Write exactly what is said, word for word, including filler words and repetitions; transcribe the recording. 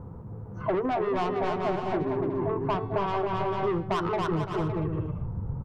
請問我可喺屯門青發街二百一十五號